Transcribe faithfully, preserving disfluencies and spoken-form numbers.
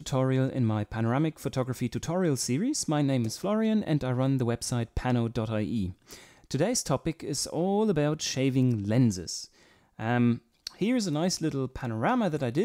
tutorial in my panoramic photography tutorial series. My name is Florian and I run the website pano dot I E. Today's topic is all about shaving lenses. Um, here's a nice little panorama that I did